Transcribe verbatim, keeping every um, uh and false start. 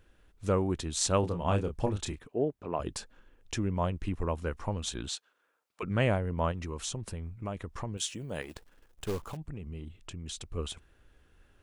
though it is seldom either politic or polite to remind people of their promises. But may I remind you of something like a promise you made to accompany me to Mister Percival?